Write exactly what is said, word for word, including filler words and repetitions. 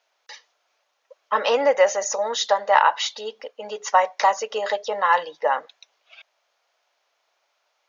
Am Ende der Saison stand der Abstieg in die zweitklassige Regionalliga.